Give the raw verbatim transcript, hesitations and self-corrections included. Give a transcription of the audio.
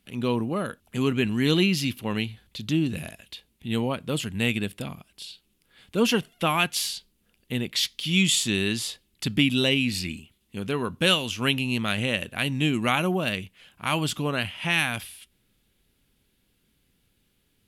and go to work. It would have been real easy for me to do that. You know what? Those are negative thoughts. Those are thoughts and excuses to be lazy. You know, there were bells ringing in my head. I knew right away I was going to have